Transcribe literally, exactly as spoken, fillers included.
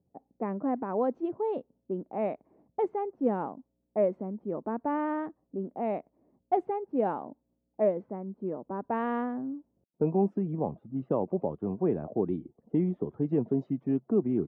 赶快把握机会，零二二三九二三九八八零二二三九二三九八八。本公司以往之绩效不保证未来获利，且与所推荐分析之个别有